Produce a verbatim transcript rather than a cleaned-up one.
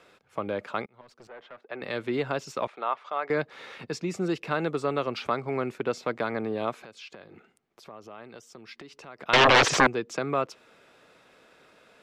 Von der Krankenhausgesellschaft N R W heißt es auf Nachfrage, es ließen sich keine besonderen Schwankungen für das vergangene Jahr feststellen. Zwar seien es zum Stichtag einunddreißigsten Dezember